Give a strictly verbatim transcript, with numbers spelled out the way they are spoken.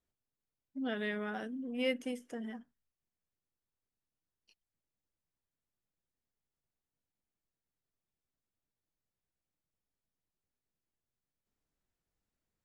अरे वाह, ये चीज तो है।